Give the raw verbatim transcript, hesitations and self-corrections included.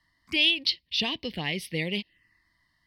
stage. Shopify's there to